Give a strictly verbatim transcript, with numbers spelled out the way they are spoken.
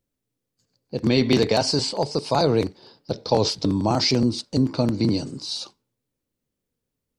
It may be the gases of the firing that caused the Martians inconvenience.